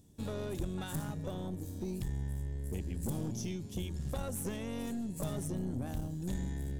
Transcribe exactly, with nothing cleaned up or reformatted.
You're my bumblebee. Baby, won't you keep buzzing, buzzing round me?